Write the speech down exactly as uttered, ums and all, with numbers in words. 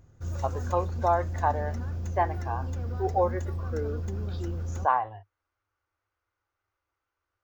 of the Coast Guard cutter Seneca, who ordered the crew to keep silent.